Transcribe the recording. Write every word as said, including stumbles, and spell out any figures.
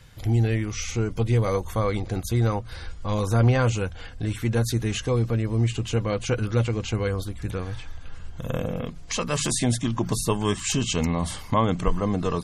Gmina już podjęła uchwałę intencyjną o zamiarze likwidacji tej szkoły. Panie burmistrzu, trzeba, trze, dlaczego trzeba ją zlikwidować? Przede wszystkim z kilku podstawowych przyczyn. No, mamy problemy do